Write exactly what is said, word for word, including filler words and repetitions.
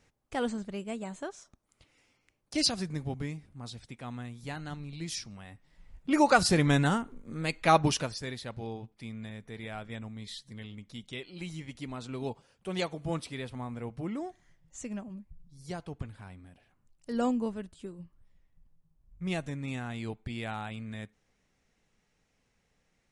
Καλώς σας βρήκα, γεια σας. Και σε αυτή την εκπομπή μαζευτήκαμε για να μιλήσουμε λίγο καθυστερημένα, με κάμπους καθυστέρηση από την εταιρεία διανομής την ελληνική και λίγη δική μας λόγω των διακοπών της κυρίας Παπανδρεοπούλου. Συγγνώμη. Για το Oppenheimer. Long overdue. Μια ταινία η οποία είναι